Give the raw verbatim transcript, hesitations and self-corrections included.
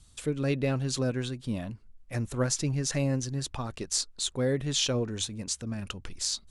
Oxford laid down his letters again, and thrusting his hands in his pockets, squared his shoulders against the mantelpiece.